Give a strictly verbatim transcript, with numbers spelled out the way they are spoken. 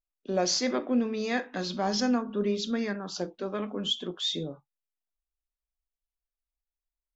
La seva economia es basa en el turisme i en el sector de la construcció.